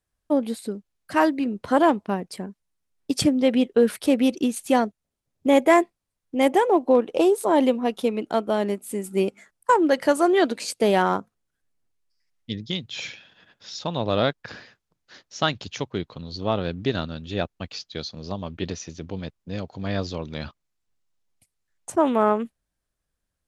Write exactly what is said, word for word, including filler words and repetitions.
Yolcusu, kalbim paramparça. İçimde bir öfke, bir isyan. Neden? Neden o gol? Ey zalim hakemin adaletsizliği. Tam da kazanıyorduk işte ya. İlginç. Son olarak sanki çok uykunuz var ve bir an önce yatmak istiyorsunuz ama biri sizi bu metni okumaya zorluyor. Tamam.